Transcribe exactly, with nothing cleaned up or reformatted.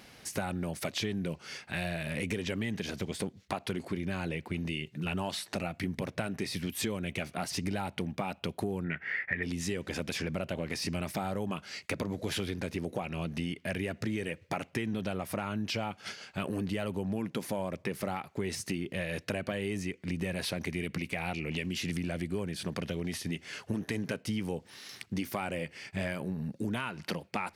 stanno facendo eh, egregiamente. C'è stato questo patto del Quirinale, quindi la nostra più importante istituzione che ha, ha siglato un patto con l'Eliseo, che è stata celebrata qualche settimana fa a Roma, che è proprio questo tentativo qua, no? Di riaprire, partendo dalla Francia, eh, un dialogo molto forte fra questi eh, tre paesi. L'idea adesso anche di replicarlo. Gli amici di Villa Vigoni sono protagonisti di un tentativo di fare eh, un, un altro patto